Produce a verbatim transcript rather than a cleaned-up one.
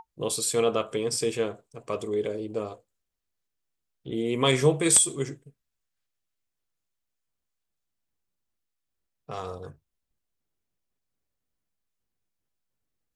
Nossa Senhora da Penha seja a padroeira aí da. E mas João Pessoa. Ah,